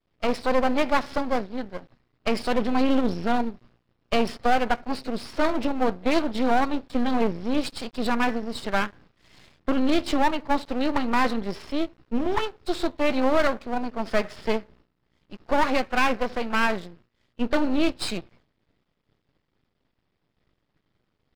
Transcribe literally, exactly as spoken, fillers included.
É a história da negação da vida. É a história de uma ilusão. É a história da construção de um modelo de homem que não existe e que jamais existirá. Para Nietzsche, o homem construiu uma imagem de si muito superior ao que o homem consegue ser. E corre atrás dessa imagem. Então, Nietzsche